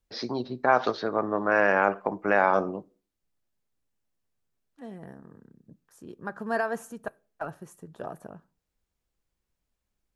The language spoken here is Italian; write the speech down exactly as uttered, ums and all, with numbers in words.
significato secondo me al compleanno. Ehm, sì, ma com'era vestita la festeggiata?